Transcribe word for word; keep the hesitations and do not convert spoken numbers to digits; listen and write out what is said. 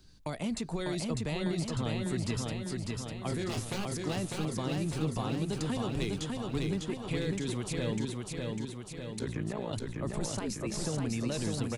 Our antiquaries' abandoned time for distance. Our very fast glance from the binding to the bottom of the title page, where the mentioned characters would spell, or Genoa, are precisely so many letters of